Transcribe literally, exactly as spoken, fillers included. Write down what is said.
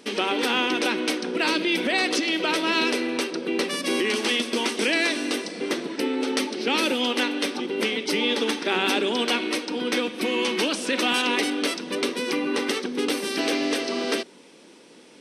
Balada, pra viver de balada, eu encontrei chorona, te pedindo carona. Onde eu for, você vai.